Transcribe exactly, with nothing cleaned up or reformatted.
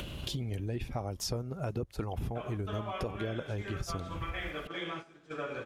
King Leif Haraldsson adopte l'enfant et le nomme Thorgal Aegirsson.